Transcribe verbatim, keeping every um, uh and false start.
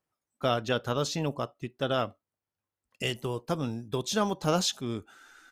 が、じゃあ正しいのかって言ったら、えっと、多分どちらも正しく